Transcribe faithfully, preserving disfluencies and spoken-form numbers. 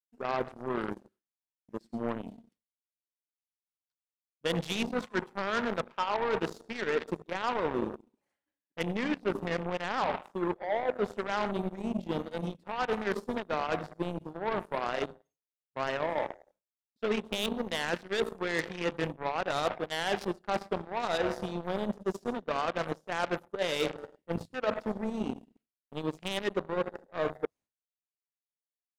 God's word this morning. Then Jesus returned in the power of the Spirit to Galilee, and news of him went out through all the surrounding region, and he taught in their synagogues, being glorified by all. So he came to Nazareth, where he had been brought up, and as his custom was, he went into the synagogue on the Sabbath day and stood up to read. And he was handed the book of the